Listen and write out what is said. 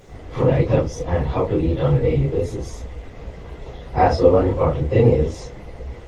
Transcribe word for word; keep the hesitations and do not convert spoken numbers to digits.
food items and how to eat on a daily basis. As well, one important thing is